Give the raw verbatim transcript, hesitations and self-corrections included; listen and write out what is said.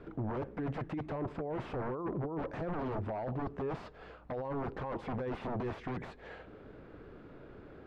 with Bridger Teton Forest, so we're, we're heavily involved with this, along with conservation districts.